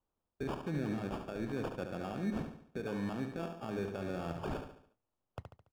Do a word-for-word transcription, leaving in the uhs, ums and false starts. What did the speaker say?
És comuna als països catalans, però manca a les Balears.